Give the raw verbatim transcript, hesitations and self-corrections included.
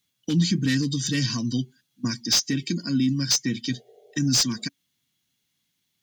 Ongebreidelde vrijhandel maakt de sterken alleen maar sterker en de zwakken.